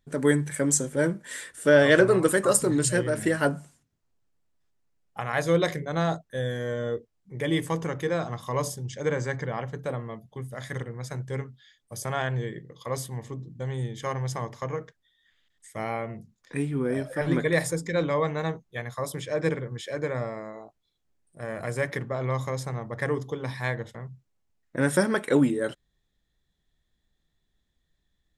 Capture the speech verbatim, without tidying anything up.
بوينت خمسة فاهم. اه فغالبا فانا دفعتي اصلا مش هيبقى فيها يعني. حد. انا عايز اقول لك ان انا آه، جالي فتره كده انا خلاص مش قادر اذاكر. عارف انت لما بكون في اخر مثلا ترم، بس انا يعني خلاص المفروض قدامي شهر مثلا واتخرج. ف ايوه ايوه جالي جالي فاهمك. احساس كده اللي هو ان انا يعني خلاص مش قادر مش قادر أ- اذاكر بقى، اللي هو خلاص انا بكروت كل حاجه، فاهم؟ انا فاهمك قوي يعني.